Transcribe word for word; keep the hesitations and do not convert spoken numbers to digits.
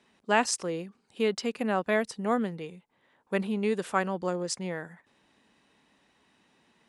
Lastly, he had taken Albert to Normandy when he knew the final blow was near.